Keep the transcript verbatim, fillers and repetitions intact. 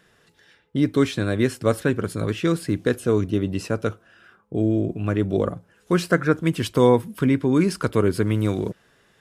И точный навес двадцать пять процентов у Челси и пять целых девять десятых у Марибора. Хочется также отметить, что Филиппе Луис, который заменил